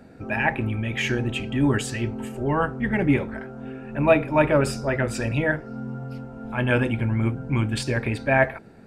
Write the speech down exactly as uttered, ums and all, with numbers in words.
back and you make sure that you do or save before, you're going to be okay. And like like I was like I was saying here, I know that you can remove move the staircase back.